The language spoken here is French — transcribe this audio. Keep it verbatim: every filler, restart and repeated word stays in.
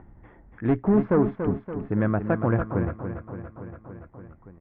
Les cons, ça ose tout. C'est même à ça qu'on les reconnaît.